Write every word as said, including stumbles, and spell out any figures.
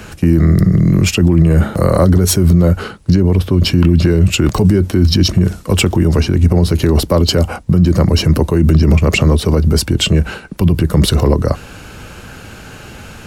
szczególnie agresywne, gdzie po prostu ci ludzie, czy kobiety z dziećmi oczekują właśnie takiej pomocy, takiego wsparcia. Będzie tam osiem pokoi, będzie można przenocować bezpiecznie pod opieką psychologa.